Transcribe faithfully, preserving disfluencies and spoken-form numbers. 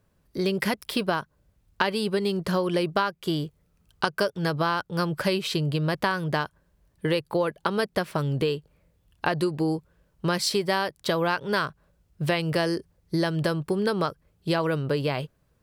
ꯂꯤꯡꯈꯠꯈꯤꯕ ꯑꯔꯤꯕ ꯅꯤꯡꯊꯧ ꯂꯩꯕꯥꯛꯀꯤ ꯑꯀꯛꯅꯕ ꯉꯝꯈꯩꯁꯤꯡꯒꯤ ꯃꯇꯥꯡꯗ ꯔꯦꯀꯣꯔꯗ ꯑꯃꯇ ꯐꯪꯗꯦ, ꯑꯗꯨꯕꯨ ꯃꯁꯤꯗ ꯆꯥꯎꯔꯥꯛꯅ ꯕꯦꯡꯒꯜ ꯂꯝꯗꯝ ꯄꯨꯝꯅꯃꯛ ꯌꯥꯎꯔꯝꯕ ꯌꯥꯏ꯫